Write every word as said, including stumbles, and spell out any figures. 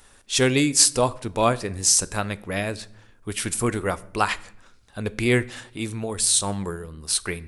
Shirley stalked about in his satanic red, which would photograph black and appear even more sombre on the screen.